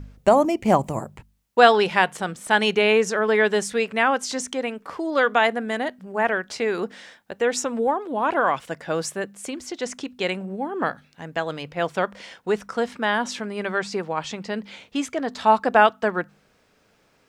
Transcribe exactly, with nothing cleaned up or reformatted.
Bellamy Palethorpe. Well, we had some sunny days earlier this week. Now it's just getting cooler by the minute, wetter too. But there's some warm water off the coast that seems to just keep getting warmer. I'm Bellamy Palethorpe with Cliff Mass from the University of Washington. He's going to talk about the re-